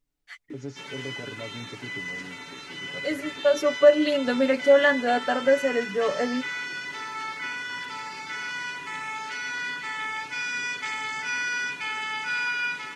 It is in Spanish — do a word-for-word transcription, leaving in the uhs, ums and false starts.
Ese es el recorre más bonito que tengo ahí, ese lugar. Eso está súper lindo. Mira que hablando de atardeceres, yo he visto